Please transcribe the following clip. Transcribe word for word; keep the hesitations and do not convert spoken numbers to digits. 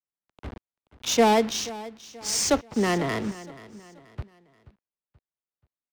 Judge Suknanan.